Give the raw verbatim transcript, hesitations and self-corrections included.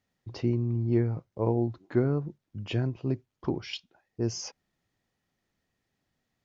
Seventeen-year-old girl gently pushed his